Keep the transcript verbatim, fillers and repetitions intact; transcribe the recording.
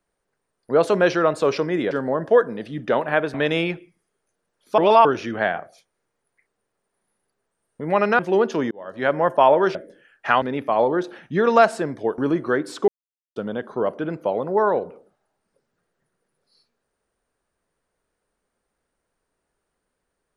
We also measure it on social media. More important, if you don't have as many followers as you have. We want to know how influential you are. If you have more followers, how many followers, you're less important. Really great score system in a corrupted and fallen world.